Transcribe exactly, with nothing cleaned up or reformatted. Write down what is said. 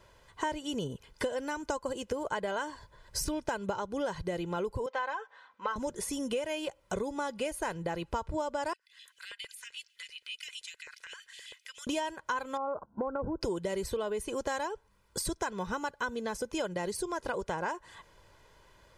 Hari ini, keenam tokoh itu adalah Sultan Ba'abullah dari Maluku Utara, Mahmud Singgerei Rumagesan dari Papua Barat, Raden Said dari D K I Jakarta, kemudian Arnold Monohutu dari Sulawesi Utara, Sultan Muhammad Amin Nasution dari Sumatera Utara,